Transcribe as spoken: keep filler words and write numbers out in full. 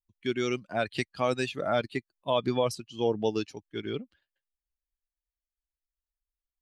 görüyorum. Erkek kardeş ve erkek abi varsa zorbalığı çok görüyorum.